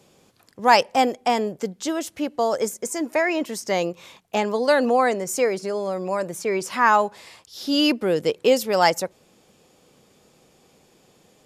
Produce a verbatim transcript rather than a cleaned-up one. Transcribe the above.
Right, and and the Jewish people is it's very interesting, and we'll learn more in the series. You'll learn more in the series how Hebrew, the Israelites, are